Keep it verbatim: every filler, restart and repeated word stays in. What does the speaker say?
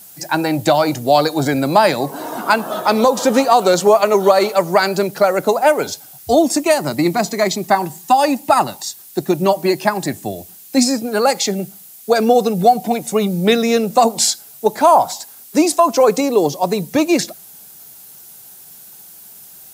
and then died while it was in the mail, and, and most of the others were an array of random clerical errors. Altogether, the investigation found five ballots that could not be accounted for. This is an election where more than one point three million votes were cast. These voter I D laws are the biggest